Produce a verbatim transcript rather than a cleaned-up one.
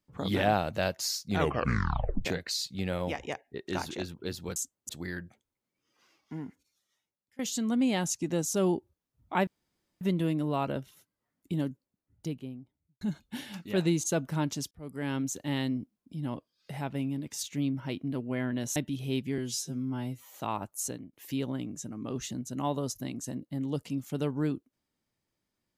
program. Yeah, that's, you know, okay. tricks, you know, yeah, yeah. Is, gotcha. is, is what's it's weird. Mm. Christian, let me ask you this. So I've been doing a lot of, you know, digging for yeah. these subconscious programs and, you know, having an extreme heightened awareness, my behaviors and my thoughts and feelings and emotions and all those things, and, and looking for the root